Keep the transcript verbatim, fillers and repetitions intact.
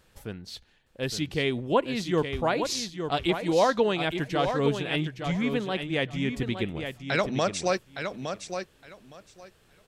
Uh, C K, what is your price? What is your price? Uh, if you are going after uh, Josh Rosen, and do you even like the idea to begin with? I don't much like. I don't much like. I don't much like.